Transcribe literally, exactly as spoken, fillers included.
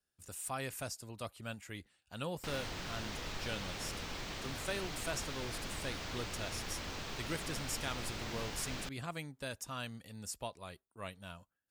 of the Fire Festival documentary, an author and journalist. From failed festivals to fake blood tests, the grifters and scammers of the world seem to be having their time in the spotlight right now.